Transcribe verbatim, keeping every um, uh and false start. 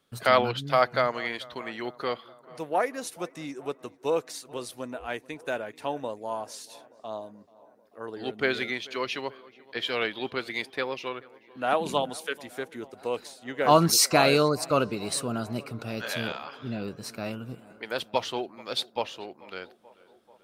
Carlos Takam against Tony Yoka. The widest with the with the books was when I think that Itoma lost um, earlier. Lopez against Joshua. Eh, sorry, Lopez against Taylor. Sorry. That was almost fifty fifty with the books. You guys on scale, it's got to be this one, hasn't it? Compared yeah. to you know the scale of it. I mean, this bus open. This bus open, dude.